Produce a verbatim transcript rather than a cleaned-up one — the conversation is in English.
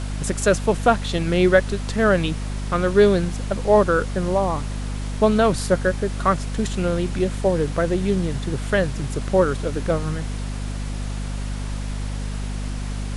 A successful faction may erect a tyranny on the ruins of order and law, while no succor could constitutionally be afforded by the Union to the friends and supporters of the government.